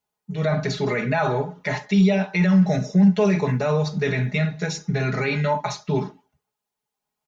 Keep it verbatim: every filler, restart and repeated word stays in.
Durante su reinado, Castilla era un conjunto de condados dependientes del reino Astur.